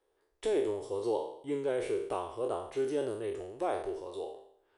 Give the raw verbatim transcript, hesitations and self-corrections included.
这种合作应该是党和党之间的那种外部合作，